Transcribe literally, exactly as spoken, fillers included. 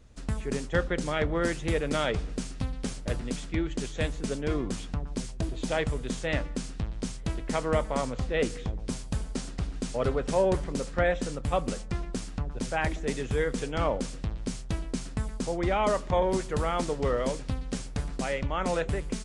should interpret my words here tonight as an excuse to censor the news, to stifle dissent, to cover up our mistakes, or to withhold from the press and the public the facts they deserve to know. For we are opposed around the world by a monolithic